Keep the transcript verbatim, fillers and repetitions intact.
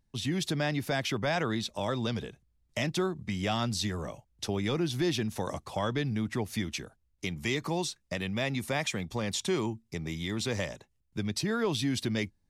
used to manufacture batteries are limited. Enter Beyond Zero, Toyota's vision for a carbon-neutral future. In vehicles and in manufacturing plants, too, in the years ahead. The materials used to make